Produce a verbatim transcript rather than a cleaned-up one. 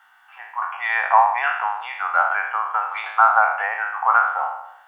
que porque aumenta o nível da pressão sanguínea nas artérias do coração.